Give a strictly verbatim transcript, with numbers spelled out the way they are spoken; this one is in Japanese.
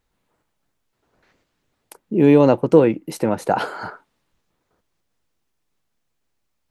いうようなことをしてました。